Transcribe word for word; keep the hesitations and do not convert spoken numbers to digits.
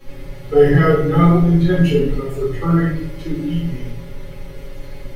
They had no intention of returning to Eden.